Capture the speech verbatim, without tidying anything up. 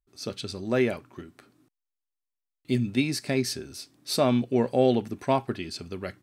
such as a layout group. In these cases, some or all of the properties of the rectangle